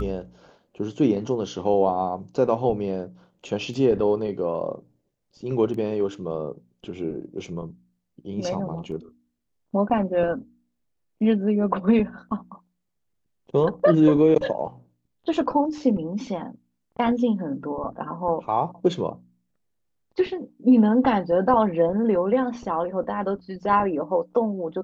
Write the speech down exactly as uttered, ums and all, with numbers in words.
面就是最严重的时候啊，再到后面全世界都那个英国这边有什么就是有什么影响吗？你没什么，觉得？我感觉日子越过越好，嗯，日子越过越好。就是空气明显干净很多，然后啊？为什么？就是你能感觉到人流量小了以后，大家都居家了以后，动物就